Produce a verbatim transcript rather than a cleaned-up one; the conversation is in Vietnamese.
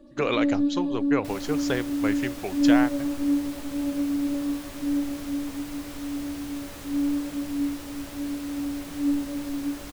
Gợi lại cảm xúc giống kiểu hồi trước xem mấy phim cổ trang ấy.